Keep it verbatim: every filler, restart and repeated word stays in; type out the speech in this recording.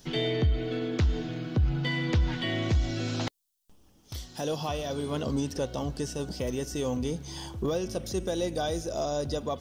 Hello hi everyone, उम्मीद करता हूँ कि सब खैरियत से होंगे। वेल well, सबसे पहले गाइस जब आप